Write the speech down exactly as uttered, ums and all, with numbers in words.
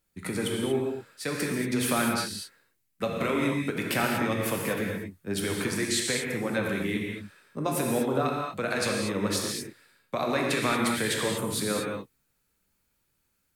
Because as we know, Celtic and Rangers fans, they're brilliant, but they can be unforgiving as well, because they expect to win every game. There's nothing wrong with that, but it is unrealistic. But I like Giovanni's press conference there.